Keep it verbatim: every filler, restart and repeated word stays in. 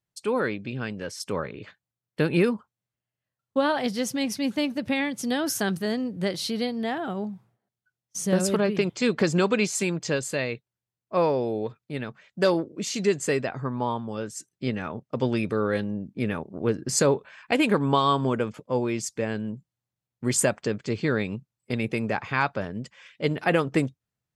story behind this story, don't you? Well, it just makes me think the parents know something that she didn't know. So that's what be... I think too, because nobody seemed to say, oh, you know, though she did say that her mom was, you know, a believer and, you know, was, so I think her mom would have always been receptive to hearing anything that happened. And I don't think